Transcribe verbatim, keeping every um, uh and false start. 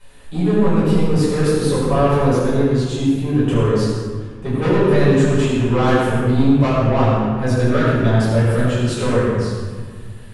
Even when the king was scarcely so powerful as many of his chief feudatories, the great advantage which he derived from being but one has been recognized by French historians.